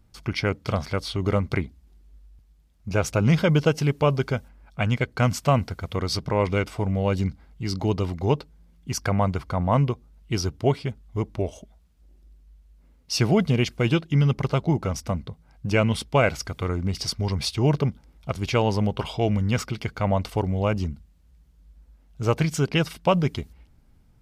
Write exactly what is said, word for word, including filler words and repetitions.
включают трансляцию Гран-при. Для остальных обитателей паддока они как константа, которая сопровождает Формулу-один из года в год, из команды в команду, из эпохи в эпоху. Сегодня речь пойдет именно про такую константу — Диану Спайрс, которая вместе с мужем Стюартом отвечала за моторхоумы нескольких команд Формулы-один. За тридцать лет в паддоке